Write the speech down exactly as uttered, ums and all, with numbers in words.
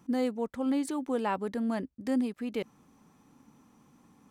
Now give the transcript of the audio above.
नै बथलनै जौबो लाबोदोंमोन दोनहैफैदो.